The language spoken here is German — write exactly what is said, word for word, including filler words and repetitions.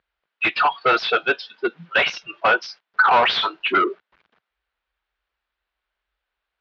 Die Tochter des verwitweten Rechtsanwalts Carson Drew.